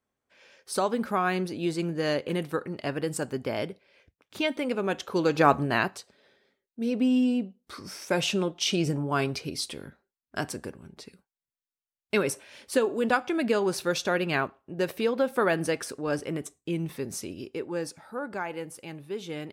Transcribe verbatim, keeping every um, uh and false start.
Solving crimes using the inadvertent evidence of the dead. Can't think of a much cooler job than that. Maybe professional cheese and wine taster. That's a good one too. Anyways, so when Doctor McGill was first starting out, the field of forensics was in its infancy. It was her guidance and vision